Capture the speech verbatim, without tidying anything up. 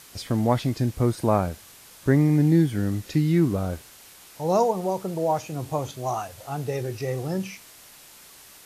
That's from Washington Post Live, bringing the newsroom to you live. Hello and welcome to Washington Post Live. I'm David J. Lynch.